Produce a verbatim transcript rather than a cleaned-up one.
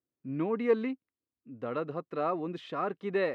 ನೋಡಿಯಲ್ಲಿ! ದಡದ್ ಹತ್ರ ಒಂದ್ ಶಾರ್ಕ್ ಇದೆ!